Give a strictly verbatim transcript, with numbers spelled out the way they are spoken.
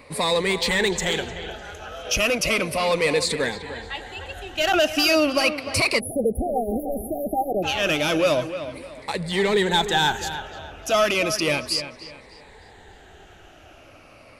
Follow me, Channing Tatum. Channing Tatum followed me on Instagram. I think if you get him a few, like, tickets to the tour, he will so follow him. Channing, I will. Uh, you don't even have to ask. It's already in his D Ms.